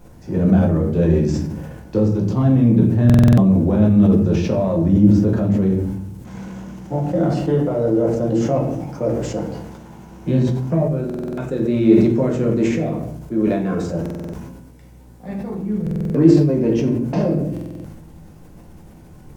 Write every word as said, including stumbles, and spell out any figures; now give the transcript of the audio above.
in a matter of days. Does the timing depend on when the Shah leaves the country? Yes, probably after the departure of the Shah, we will announce that. I told you recently that you